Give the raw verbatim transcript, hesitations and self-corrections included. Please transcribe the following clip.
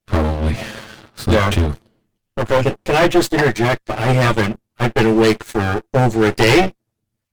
Probably. So yeah. Too. Okay. Can I just interject? I haven't. I've been awake for over a day,